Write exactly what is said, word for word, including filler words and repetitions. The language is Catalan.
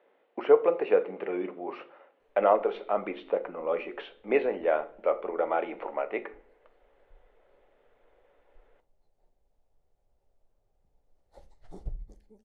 Us heu plantejat introduir-vos en altres àmbits tecnològics més enllà del programari informàtic?